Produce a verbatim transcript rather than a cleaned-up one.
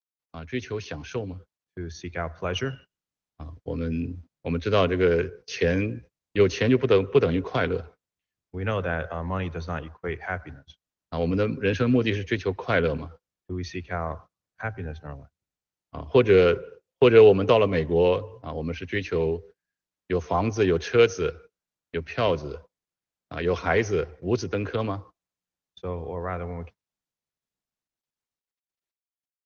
啊，追求享受吗 ？To seek out pleasure. 啊，我们我们知道这个钱有钱就不等不等于快乐。We know that uh, money does not equate happiness. 啊，我们的人生目的是追求快乐吗 ？Do we seek out happiness in our life? 啊，或者或者我们到了美国啊，我们是追求有房子、有车子、有票子，啊，有孩子，五子登科吗 ？So or rather when we